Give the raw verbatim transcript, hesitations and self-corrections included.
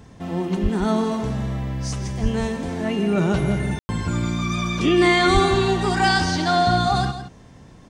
女を捨てないわネオン暮らしの